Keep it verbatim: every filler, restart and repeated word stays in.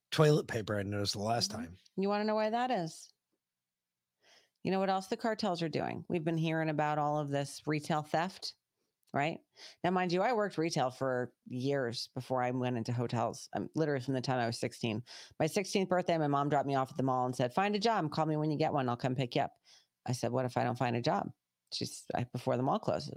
toilet paper I noticed the last time. You want to know why that is? You know what else the cartels are doing? We've been hearing about all of this retail theft, right? Now, mind you, I worked retail for years before I went into hotels. I'm literally from the time I was sixteen. My sixteenth birthday, my mom dropped me off at the mall and said, find a job. Call me when you get one. I'll come pick you up. I said, what if I don't find a job? She's I, before the mall closes.